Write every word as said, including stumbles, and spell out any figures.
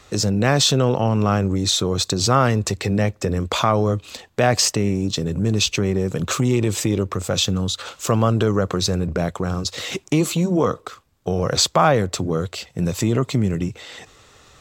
is a national online resource designed to connect and empower backstage and administrative and creative theater professionals from underrepresented backgrounds. If you work or aspire to work in the theater community,